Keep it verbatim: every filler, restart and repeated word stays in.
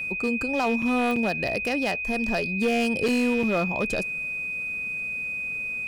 cương cứng lâu hơn và để kéo dài thêm thời gian yêu rồi hỗ trợ